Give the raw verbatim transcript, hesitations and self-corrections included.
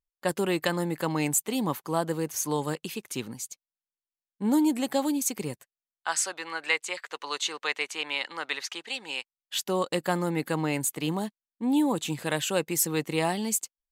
которые экономика мейнстрима вкладывает в слово «эффективность». Но ни для кого не секрет, особенно для тех, кто получил по этой теме Нобелевские премии, что экономика мейнстрима не очень хорошо описывает реальность